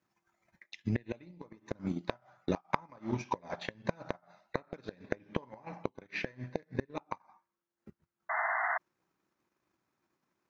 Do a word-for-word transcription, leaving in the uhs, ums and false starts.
Nella lingua vietnamita la A maiuscola accentata rappresenta il tono alto crescente della A.